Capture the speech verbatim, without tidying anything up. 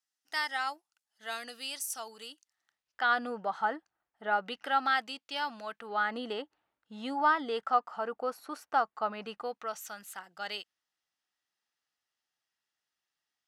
सीता राव, रणवीर शौरी, कानू बहल र विक्रमादित्य मोटवानीले युवा लेखकहरूको सुस्त कमेडीको प्रशंसा गरे।